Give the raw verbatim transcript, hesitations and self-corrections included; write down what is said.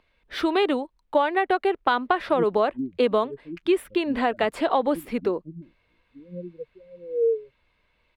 সুমেরু কর্ণাটকের পাম্পা সরোবর এবং কিষ্কিন্ধার কাছে অবস্থিত।